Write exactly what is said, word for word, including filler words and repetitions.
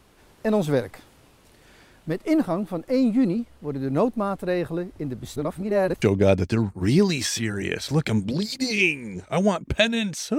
en ons werk. Met ingang van één juni worden de noodmaatregelen in de bestrafmiraire. Show God that they're really serious. Look, I'm bleeding. I want penance.